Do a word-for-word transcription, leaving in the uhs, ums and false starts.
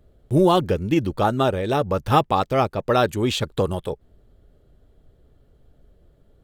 હું આ ગંદી દુકાનમાં રહેલા બધાં પાતળા કપડાં જોઈ શકતો નહોતો.